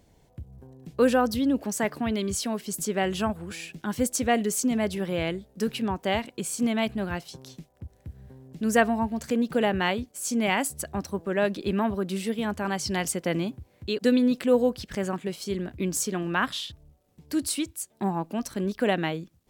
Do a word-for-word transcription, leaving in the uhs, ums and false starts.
Aujourd'hui, nous consacrons une émission au festival Jean Rouch, un festival de cinéma du réel, documentaire et cinéma ethnographique. Nous avons rencontré Nicolas Maille, cinéaste, anthropologue et membre du jury international cette année, et Dominique Laureau qui présente le film Une si longue marche. Tout de suite, on rencontre Nicolas Maille.